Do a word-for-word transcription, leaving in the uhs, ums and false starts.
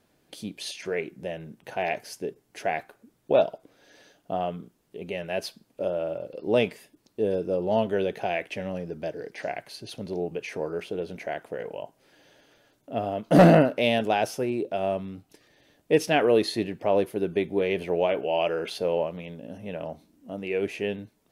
keep straight than kayaks that track well. Um, again, that's uh, length. Uh, the longer the kayak, generally, the better it tracks. This one's a little bit shorter, so it doesn't track very well. Um, and lastly, um, it's not really suited probably for the big waves or white water. So, I mean, you know, on the ocean,